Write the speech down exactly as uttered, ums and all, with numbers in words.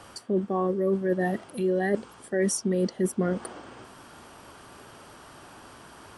football rover that Ayelet first made his mark.